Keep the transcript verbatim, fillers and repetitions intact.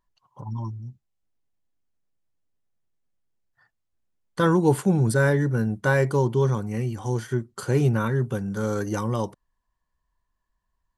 哦，但如果父母在日本待够多少年以后，是可以拿日本的养老